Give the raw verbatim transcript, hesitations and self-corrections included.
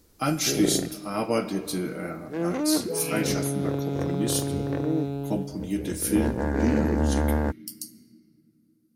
Anschließend arbeitete er als freischaffender Komponist, komponierte Film- und Bühnenmusik.